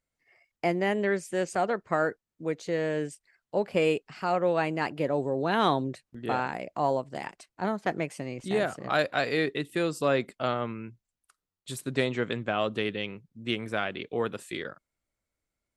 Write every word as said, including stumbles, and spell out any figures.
And then there's this other part, which is, okay, how do I not get overwhelmed yeah. by all of that? I don't know if that makes any sense. Yeah, I, I, it feels like um, just the danger of invalidating the anxiety or the fear.